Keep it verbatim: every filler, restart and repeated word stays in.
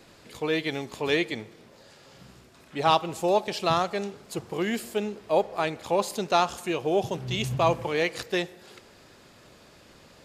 Kolleginnen und Kollegen, wir haben vorgeschlagen, zu prüfen, ob ein Kostendach für Hoch- und Tiefbauprojekte